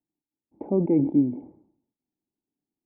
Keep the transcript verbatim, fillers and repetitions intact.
Togagi